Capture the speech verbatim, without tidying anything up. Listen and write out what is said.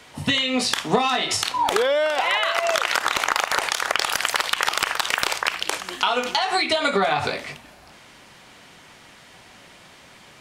things right. Yeah. Out of every demographic,